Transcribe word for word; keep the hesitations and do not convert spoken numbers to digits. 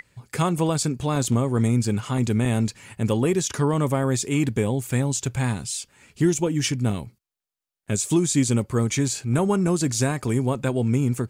Convalescent plasma remains in high demand, and the latest coronavirus aid bill fails to pass. Here's what you should know. As flu season approaches, no one knows exactly what that will mean for